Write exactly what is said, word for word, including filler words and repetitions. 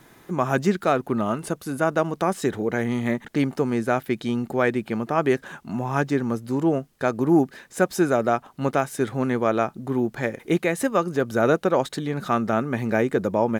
مہاجر کارکنان سب سے زیادہ متاثر ہو رہے ہیں۔ قیمتوں میں اضافے کی انکوائری کے مطابق مہاجر مزدوروں کا گروپ سب سے زیادہ متاثر ہونے والا گروپ ہے۔ ایک ایسے وقت جب زیادہ تر آسٹریلین خاندان مہنگائی کے دباؤ میں